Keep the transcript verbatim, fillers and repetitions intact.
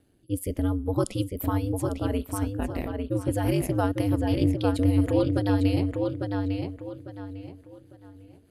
इसी तरह बहुत ही फाइन सा बारीक सा कट है, क्योंकि जाहिर सी बात है हमने इनके जो है रोल बनाने हैं रोल बनाने हैं रोल बनाने हैं रोल बनाने हैं